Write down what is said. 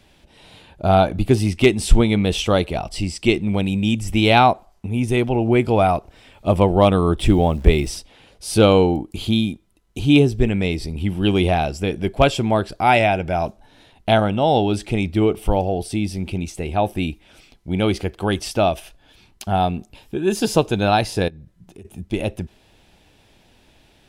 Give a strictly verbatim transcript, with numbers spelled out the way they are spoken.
uh, because he's getting swing and miss strikeouts. He's getting, when he needs the out, he's able to wiggle out of a runner or two on base. So he he has been amazing. He really has. The, the question marks I had about Aaron Nola was, can he do it for a whole season? Can he stay healthy? We know he's got great stuff. Um, this is something that I said at the